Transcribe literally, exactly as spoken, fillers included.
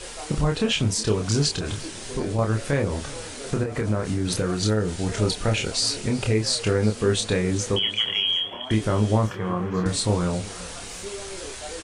The partition still existed, but water failed, for they could not use their reserve, which was precious, in case during the first days the be found wanting on river soil.